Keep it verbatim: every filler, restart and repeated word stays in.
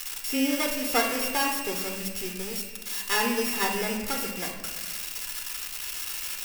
She knew that he sought this fastest of his pupils, and this had an imperfect look.